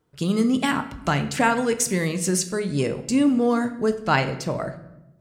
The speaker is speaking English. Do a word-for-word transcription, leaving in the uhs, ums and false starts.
In the app, find travel experiences for you. Do more with Viator.